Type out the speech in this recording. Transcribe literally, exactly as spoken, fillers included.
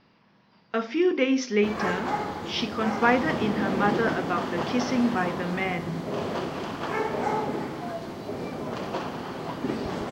A few days later, she confided in her mother about the kissing by the man.